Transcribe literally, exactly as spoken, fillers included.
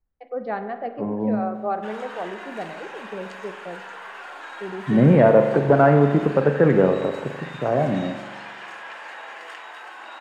मेरे को जानना था कि तो कुछ गवर्नमेंट ने पॉलिसी बनाई है गर्ल्स के ऊपर थोड़ी सी। नहीं यार, अब तक बनाई होती तो पता चल गया होता, अब तक कुछ आया नहीं है।